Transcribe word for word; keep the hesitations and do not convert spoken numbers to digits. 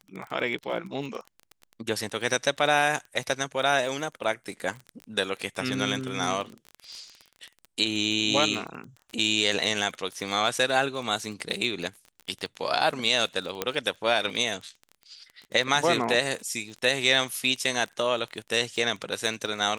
el mejor equipo del mundo. Yo siento que esta temporada, esta temporada es una práctica de lo que está haciendo el entrenador. Mm, Y, bueno, y el- en la próxima va a ser algo más increíble. Y te puede dar miedo, te lo juro que te puede dar miedo. Es más, si bueno, ustedes, si ustedes quieren, fichen a todos los que ustedes quieran, pero ese entrenador